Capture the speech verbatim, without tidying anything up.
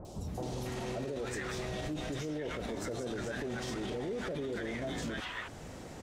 Андрей Васильевич, вы тяжело, как вы сказали, закончили игровую карьеру и начали